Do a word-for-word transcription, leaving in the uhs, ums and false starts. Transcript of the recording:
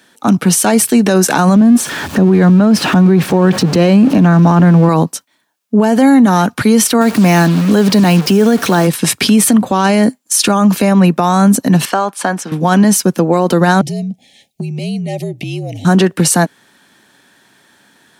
on precisely those elements that we are most hungry for today in our modern world. Whether or not prehistoric man lived an idyllic life of peace and quiet, strong family bonds, and a felt sense of oneness with the world around him, we may never be one hundred percent